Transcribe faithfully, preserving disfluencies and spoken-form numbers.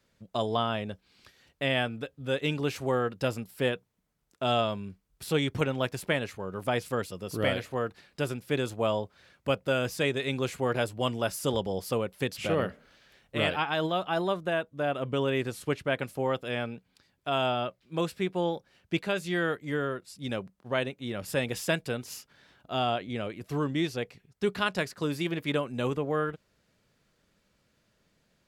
a line, and the English word doesn't fit. Um, so you put in like the Spanish word, or vice versa. The Spanish right. word doesn't fit as well, but the say the English word has one less syllable, so it fits better. Sure. And right. I, I love I love that that ability to switch back and forth. And uh, most people, because you're you're you know writing you know saying a sentence, uh, you know through music, through context clues, even if you don't know the word.